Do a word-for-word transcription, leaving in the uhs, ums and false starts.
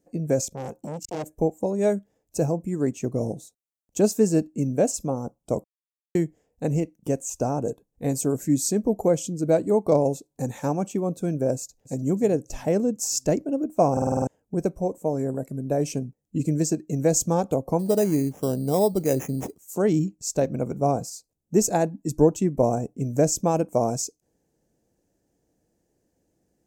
InvestSmart E T F portfolio to help you reach your goals. Just visit invest smart dot com and hit Get Started. Answer a few simple questions about your goals and how much you want to invest, and you'll get a tailored statement of advice with a portfolio recommendation. You can visit invest smart dot com dot a u for a no obligations free statement of advice. This ad is brought to you by InvestSmart Advice.